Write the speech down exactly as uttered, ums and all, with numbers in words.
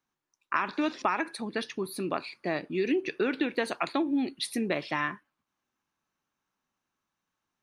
Ардуул бараг цугларч хүйсэн бололтой. Ер нь ч урьд урьдаас олон хүн ирсэн байлаа.